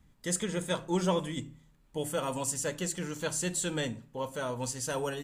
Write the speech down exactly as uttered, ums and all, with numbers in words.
Qu'est-ce que je vais faire aujourd'hui pour faire avancer ça? Qu'est-ce que je vais faire cette semaine pour faire avancer ça? Voilà.